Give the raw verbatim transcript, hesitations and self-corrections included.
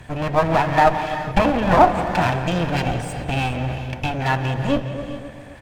Le voy a hablar de los caníbales en, en Navidad.